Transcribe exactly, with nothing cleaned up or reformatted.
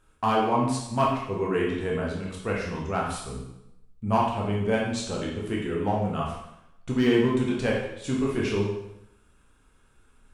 I once much overrated him as an expressional draftsman, not having then studied the figure long enough to be able to detect superficial